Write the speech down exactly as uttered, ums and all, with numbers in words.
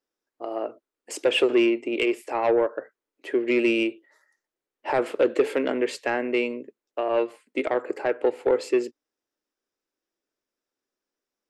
uh, especially the eighth tower, to really have a different understanding of the archetypal forces